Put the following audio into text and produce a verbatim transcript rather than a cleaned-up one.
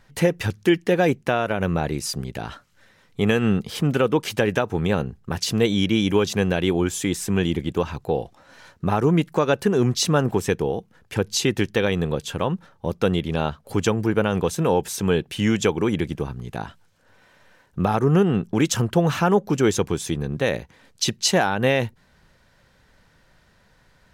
밭에 볕들 때가 있다라는 말이 있습니다. 이는 힘들어도 기다리다 보면 마침내 일이 이루어지는 날이 올 수 있음을 이르기도 하고, 마루 밑과 같은 음침한 곳에도 볕이 들 때가 있는 것처럼 어떤 일이나 고정불변한 것은 없음을 비유적으로 이르기도 합니다. 마루는 우리 전통 한옥 구조에서 볼 수 있는데, 집체 안에